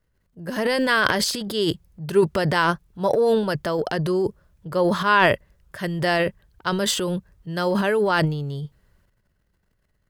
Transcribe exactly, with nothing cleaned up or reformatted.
ꯘꯔꯥꯅꯥ ꯑꯁꯤꯒꯤ ꯙ꯭ꯔꯨꯄꯗ ꯃꯑꯣꯡ ꯃꯇꯧ ꯑꯗꯨ ꯒꯧꯍꯥꯔ, ꯈꯟꯗꯔ ꯑꯃꯁꯨꯡ ꯅꯧꯍꯔꯋꯥꯅꯤꯅꯤ꯫